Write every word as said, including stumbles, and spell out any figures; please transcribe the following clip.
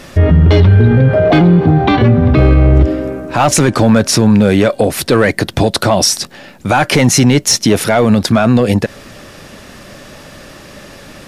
Herzlich willkommen zum neuen Off the Record Podcast. Wer kennt sie nicht, die Frauen und Männer in der